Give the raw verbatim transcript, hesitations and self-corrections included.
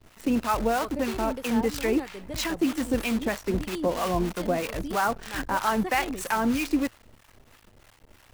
theme park world, the theme park industry, chatting to some interesting people along the way as well. Uh, I'm Bex. I'm usually with